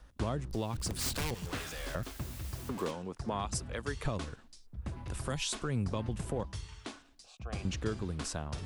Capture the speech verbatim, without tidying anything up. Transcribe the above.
Large blocks of stone lay there, grown with moss of every color. The fresh spring bubbled forth, a strange gurgling sound.